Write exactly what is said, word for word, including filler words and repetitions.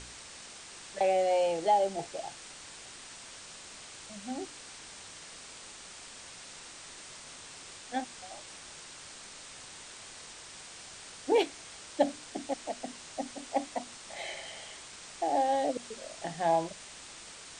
La de, la de búsqueda. Ujú, ujú. Ay, ajá.